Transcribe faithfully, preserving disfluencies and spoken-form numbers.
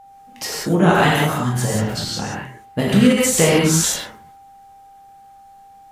Oder einfach man selber zu sein. Wenn du jetzt denkst,